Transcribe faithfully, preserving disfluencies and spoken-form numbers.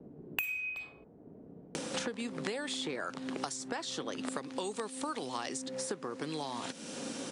contribute their share, especially from over-fertilized suburban lawns.